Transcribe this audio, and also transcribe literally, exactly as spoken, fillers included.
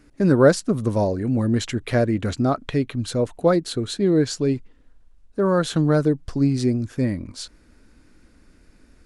In the rest of the volume, where Mister Caddy does not take himself quite so seriously, there are some rather pleasing things.